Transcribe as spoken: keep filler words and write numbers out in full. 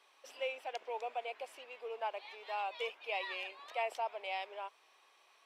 इसलिए साडा प्रोग्राम बनया कि असीं भी गुरु नानक जी दा देख के आइए कैसा बनया है मेरा